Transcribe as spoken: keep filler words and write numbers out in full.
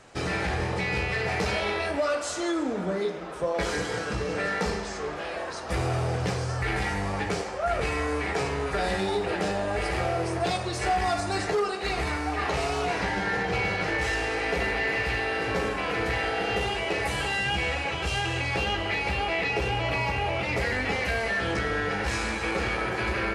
Hey, what you waiting for? Thank you so much. Let's do it again.